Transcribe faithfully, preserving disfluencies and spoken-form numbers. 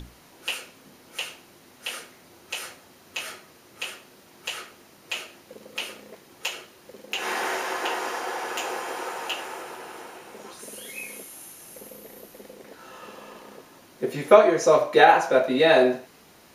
If you felt yourself gasp at the end,